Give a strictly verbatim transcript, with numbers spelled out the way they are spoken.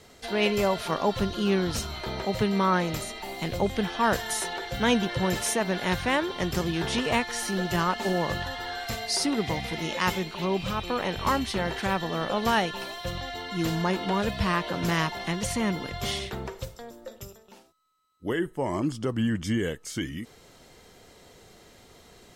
Radio for open ears, open minds, and open hearts. ninety point seven F M and W G X C dot org. Suitable for the avid globe hopper and armchair traveler alike. You might want to pack a map and a sandwich. Wave Farms, W G X C.